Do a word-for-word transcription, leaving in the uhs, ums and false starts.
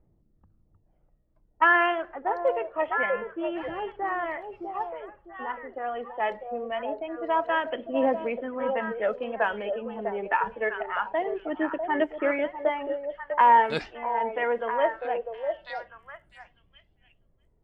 Um, that's a good question. He has uh, he hasn't necessarily said too many things about that, but he has recently been joking about making him the ambassador to Athens, which is a kind of curious thing. Um, and there was a list that